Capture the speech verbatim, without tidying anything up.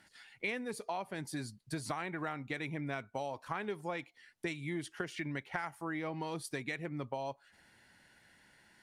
And this offense is designed around getting him that ball, kind of like they use Christian McCaffrey almost. They get him the ball.